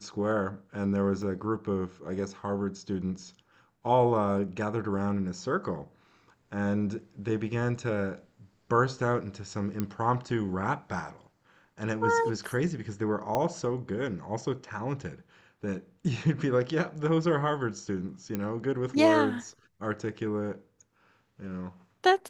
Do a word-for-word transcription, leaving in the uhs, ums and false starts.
Square, and there was a group of, I guess, Harvard students all uh, gathered around in a circle, and they began to burst out into some impromptu rap battle. And it was it was What? crazy because they were all so good and all so talented that you'd be like, yeah, those are Harvard students, you know, good with Yeah, words, articulate, you know. that's